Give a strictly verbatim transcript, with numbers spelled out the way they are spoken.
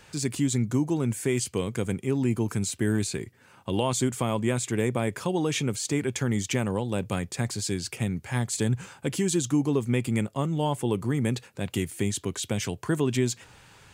is accusing Google and Facebook of an illegal conspiracy. A lawsuit filed yesterday by a coalition of state attorneys general led by Texas's Ken Paxton accuses Google of making an unlawful agreement that gave Facebook special privileges